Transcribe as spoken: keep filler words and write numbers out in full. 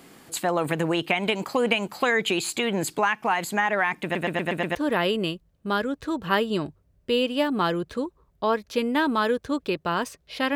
over the weekend, including clergy, students, Black Lives Matter activists. राई ने मारुथु भाइयों पेरिया मारुथु और चिन्ना मारुथु के पास शरण